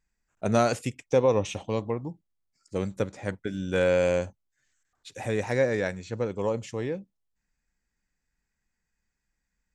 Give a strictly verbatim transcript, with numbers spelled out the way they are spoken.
انا في كتاب ارشحه لك برضو، لو انت بتحب ال هي حاجه يعني شبه الجرائم شويه.